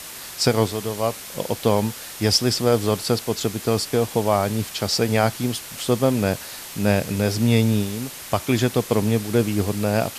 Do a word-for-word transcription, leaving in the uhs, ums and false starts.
se rozhodovat o tom, jestli své vzorce spotřebitelského chování v čase nějakým způsobem ne, ne, nezměním, pakliže to pro mě bude výhodné a